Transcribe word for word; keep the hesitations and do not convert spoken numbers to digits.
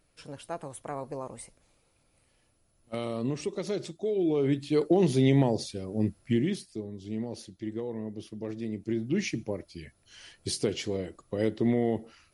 Штатах у справах Беларуси? Ну, что касается Коула, ведь он занимался, он юрист, он занимался переговорами об освобождении предыдущей партии из ста человек, поэтому